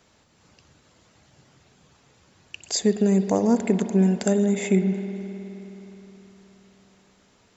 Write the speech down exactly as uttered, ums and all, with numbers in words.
цветные палатки документальный фильм